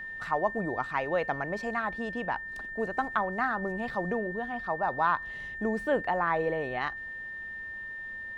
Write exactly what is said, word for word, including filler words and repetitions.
เขาว่ากูอยู่กับใครเว้ยแต่มันไม่ใช่หน้าที่ที่แบบกูจะต้องเอาหน้ามึงให้เขาดูเพื่อให้เขาแบบว่ารู้สึกอะไรอะไรอย่างเงี้ย